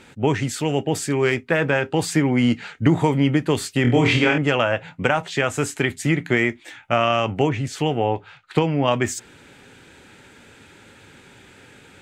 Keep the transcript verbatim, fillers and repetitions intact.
Boží slovo posiluje i tebe, posilují duchovní bytosti, boží andělé, bratři a sestry v církvi, Boží slovo k tomu, aby